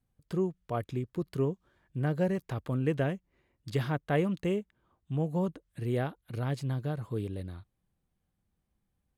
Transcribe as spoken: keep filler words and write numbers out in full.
ᱯᱟᱴᱞᱤᱯᱩᱛᱨᱚ ᱱᱟᱜᱟᱨᱮ ᱛᱷᱟᱯᱚᱱ ᱞᱮᱫᱟᱭ, ᱡᱟᱦᱟᱸ ᱛᱟᱭᱚᱢᱛᱮ ᱢᱚᱜᱚᱫᱷ ᱨᱮᱭᱟᱜ ᱨᱟᱡᱽᱱᱟᱜᱟᱨ ᱦᱳᱭ ᱞᱮᱱᱟ ᱾